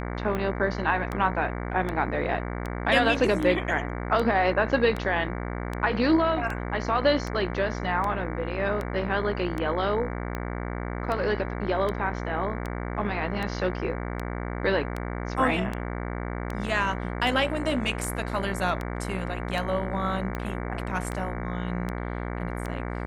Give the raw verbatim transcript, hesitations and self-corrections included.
toenail person. I'm not that. I haven't gotten there yet. I know that's like a big trend. Okay, that's a big trend. I do love. Yeah. I saw this like just now on a video. They had like a yellow color, like a yellow pastel. Oh my god, I think that's so cute. For like spring. Oh, yeah. Yeah, I like when they mix the colors up too, like yellow one, pink pastel one, and it's like